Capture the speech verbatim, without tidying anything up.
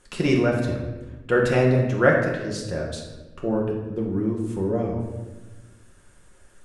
Kitty left him. D'Artagnan directed his steps toward the Rue Férou.